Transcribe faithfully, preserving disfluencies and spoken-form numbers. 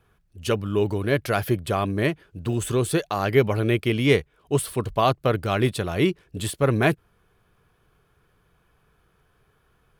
جب لوگوں نے ٹریفک جام میں دوسروں سے آگے بڑھنے کے لیے اس فٹ پاتھ پر گاڑی چلائی جس پر میں